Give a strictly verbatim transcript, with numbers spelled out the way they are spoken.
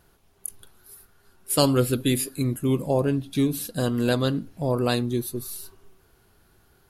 Some recipes include orange juice and lemon or lime juices.